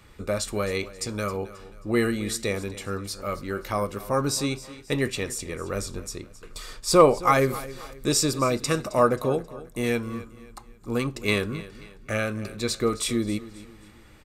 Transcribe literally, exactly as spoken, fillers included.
the best way to know where you stand in terms of your college of pharmacy and your chance to get a residency. So I've this is my tenth article in LinkedIn, and just go to the